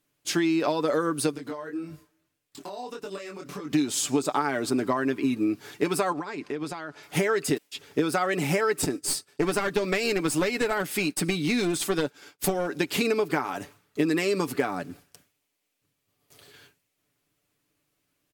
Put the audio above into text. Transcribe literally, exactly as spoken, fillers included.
tree, all the herbs of the garden. All that the land would produce was ours in the Garden of Eden. It was our right. It was our heritage. It was our inheritance. It was our domain. It was laid at our feet to be used for the, for the kingdom of God, in the name of God.